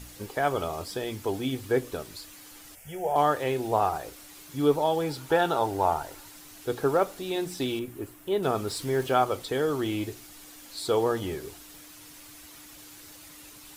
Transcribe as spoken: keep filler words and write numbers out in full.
And Kavanaugh saying, believe victims. You are a lie. You have always been a lie. The corrupt D N C is in on the smear job of Tara Reade. So are you.